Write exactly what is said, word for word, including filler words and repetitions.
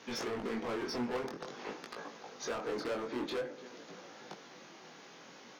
just being, being played at some point. See how things go in the future.